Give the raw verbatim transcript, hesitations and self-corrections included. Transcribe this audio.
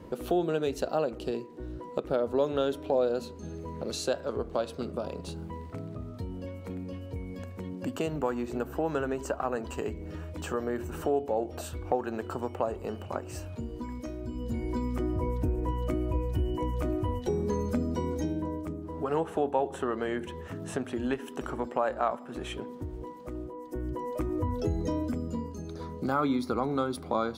a four millimeter Allen key, a pair of long nose pliers and a set of replacement vanes. Begin by using the four millimeter Allen key to remove the four bolts holding the cover plate in place. When all four bolts are removed, simply lift the cover plate out of position. Now use the long nose pliers